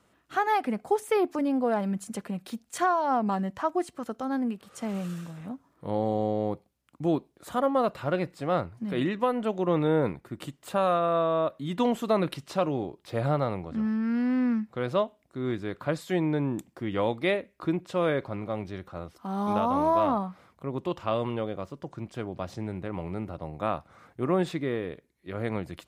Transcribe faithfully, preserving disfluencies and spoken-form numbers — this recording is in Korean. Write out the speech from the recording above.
하나의 그냥 코스일 뿐인 거예요? 아니면 진짜 그냥 기차만을 타고 싶어서 떠나는 게 기차 여행인 거예요? 어, 뭐 사람마다 다르겠지만 네. 그러니까 일반적으로는 그 기차 이동 수단을 기차로 제한하는 거죠. 음. 그래서 그 이제 갈 수 있는 그 역에 근처에 관광지를 간다던가 아. 그리고 또 다음 역에 가서 또 근처에 뭐 맛있는 데를 먹는다던가 이런 식의 여행을 이제